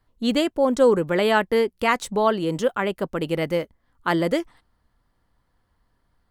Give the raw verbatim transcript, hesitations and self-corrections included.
இதேபோன்ற ஒரு விளையாட்டு கேட்ச்பால் என்று அழைக்கப்படுகிறது, அல்லது